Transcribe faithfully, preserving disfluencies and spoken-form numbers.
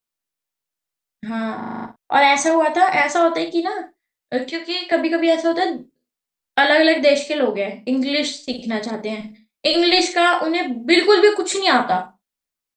हाँ, और ऐसा हुआ था ऐसा होता है कि ना अ, क्योंकि कभी-कभी ऐसा होता है अलग-अलग देश के लोग हैं, इंग्लिश सीखना चाहते हैं। इंग्लिश का उन्हें बिल्कुल भी कुछ नहीं आता।